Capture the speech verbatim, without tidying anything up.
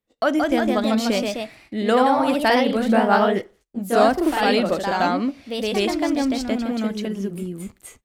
עוד יותר דברים שלא יצא ללבוש בעבר, זו התקופה ללבוש אותם, ויש כאן גם שתי תמונות של זוגיות.